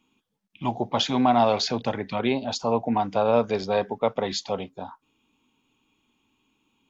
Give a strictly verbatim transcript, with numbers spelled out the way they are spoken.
L'ocupació humana del seu territori està documentada des d'època prehistòrica.